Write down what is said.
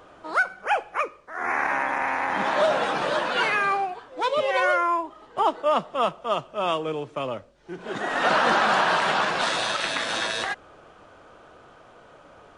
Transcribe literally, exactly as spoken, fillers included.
Little feller.